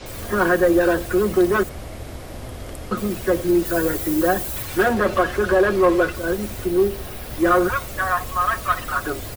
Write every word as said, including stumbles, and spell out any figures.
Sahada yarattığı güzel müstakil sayesinde ben de başka kalem yoldaşlarım kimi yazıp yaratmaya başladım.